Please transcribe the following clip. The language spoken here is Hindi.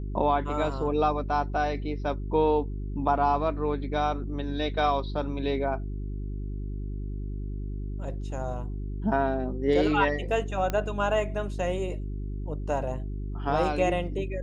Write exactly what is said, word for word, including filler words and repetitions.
और आर्टिकल हाँ सोलह बताता है कि सबको बराबर रोजगार मिलने का अवसर मिलेगा। अच्छा, हाँ, चलो यही है। आर्टिकल चौदह तुम्हारा एकदम सही उत्तर है। वही हाँ, गारंटी